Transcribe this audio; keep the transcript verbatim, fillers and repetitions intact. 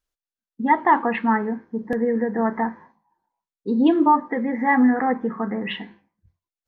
Я також маю, відповів Людота. Їм бо в тобі землю роті ходивши.